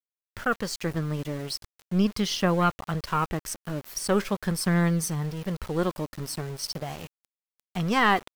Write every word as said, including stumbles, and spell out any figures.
purpose-driven leaders need to show up on topics of social concerns and even political concerns today. And yet,